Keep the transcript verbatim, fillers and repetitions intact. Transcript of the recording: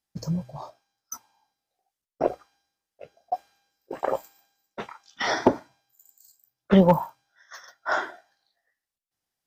먹고. 그리고